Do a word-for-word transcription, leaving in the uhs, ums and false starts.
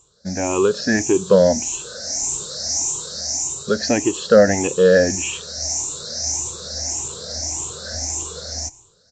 And uh, let's see if it bumps. Looks like it's starting to edge.